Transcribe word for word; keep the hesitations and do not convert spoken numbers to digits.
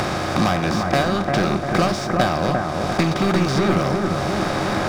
minus L to plus L, including zero,